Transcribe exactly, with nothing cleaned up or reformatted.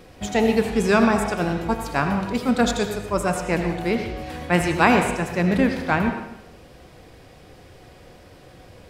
Ständige Friseurmeisterin in Potsdam und ich unterstütze Frau Saskia Ludwig, weil sie weiß, dass der Mittelstand